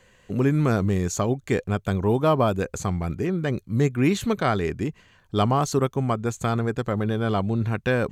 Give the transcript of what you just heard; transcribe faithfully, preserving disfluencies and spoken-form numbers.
මුලින්ම මේ සෞඛ්‍ය නැත්තං රෝගාබාධ සම්බන්ධයෙන් දැන් මේ ග්‍රීෂ්ම කාලයේදී ළමා සුරකුම් මධ්‍යස්ථාන වෙත පැමිණෙන ළමුන් හට